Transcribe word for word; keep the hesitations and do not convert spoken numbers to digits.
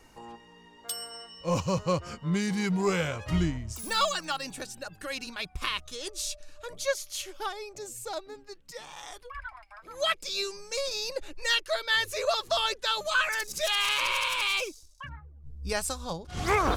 Uh, medium rare, please. No, I'm not interested in upgrading my package. I'm just trying to summon the dead. What do you mean? Necromancy will void the warranty! Yes, I'll hold.